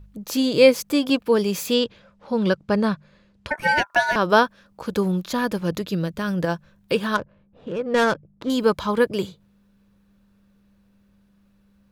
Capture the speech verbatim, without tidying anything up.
G. S. T. ꯒꯤ ꯄꯣꯂꯤꯁꯤ ꯍꯣꯡꯂꯛꯄꯅ ꯊꯣꯛꯍꯜꯂꯛꯄ ꯌꯥꯕ ꯈꯨꯗꯣꯡꯆꯥꯗꯕ ꯑꯗꯨꯒꯤ ꯃꯇꯥꯡꯗ ꯑꯩꯍꯥꯛ ꯍꯦꯟꯅ ꯀꯤꯕ ꯐꯥꯎꯔꯛꯂꯤ ꯫